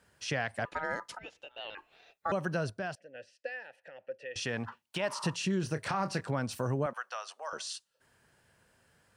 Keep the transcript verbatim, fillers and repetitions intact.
Shaq. Whoever does best in a staff competition gets to choose the consequence for whoever does worse.